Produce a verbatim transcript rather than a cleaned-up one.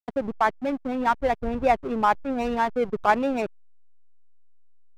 ऐसे डिपार्टमेंट्स हैं, यहाँ पे कहेंगे ऐसी इमारतें हैं, यहाँ से दुकानें हैं